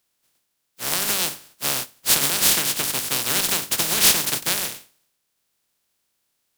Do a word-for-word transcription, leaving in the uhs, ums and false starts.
One of the sisters to fulfill. There is no tuition to pay.